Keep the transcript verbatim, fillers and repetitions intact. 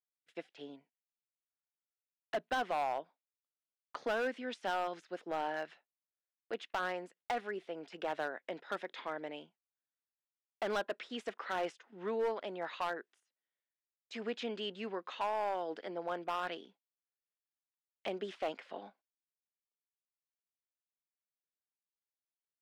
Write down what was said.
fifteen. Above all, clothe yourselves with love, which binds everything together in perfect harmony, and let the peace of Christ rule in your hearts, to which indeed you were called in the one body, and be thankful.